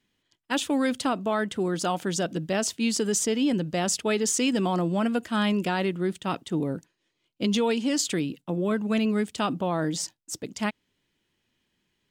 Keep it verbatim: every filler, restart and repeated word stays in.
Asheville Rooftop Bard Tours offers up the best views of the city and the best way to see them on a one-of-a-kind guided rooftop tour. Enjoy history, award-winning rooftop bars, spectacular